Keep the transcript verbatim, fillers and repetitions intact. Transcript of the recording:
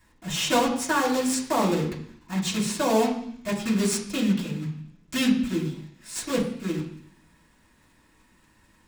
A short silence followed, and she saw that he was thinking deeply, swiftly.